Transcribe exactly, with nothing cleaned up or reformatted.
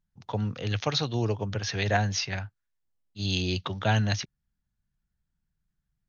con el esfuerzo duro, con perseverancia y con ganas